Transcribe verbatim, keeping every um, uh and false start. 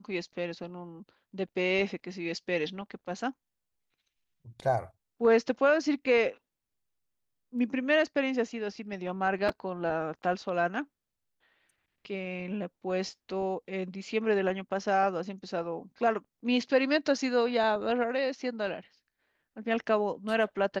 y esperes o en un D P F, que si yo esperes, ¿no? ¿Qué pasa? Claro. Pues te puedo decir que mi primera experiencia ha sido así medio amarga con la tal Solana, que le he puesto en diciembre del año pasado, así he empezado. Claro, mi experimento ha sido ya, agarraré cien dólares. Al fin y al cabo, no era plata